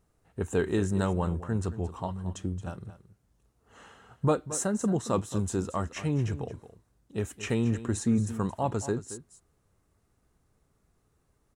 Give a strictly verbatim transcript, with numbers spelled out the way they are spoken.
if there is no one principle common to them. But sensible substances are changeable. If change proceeds from opposites,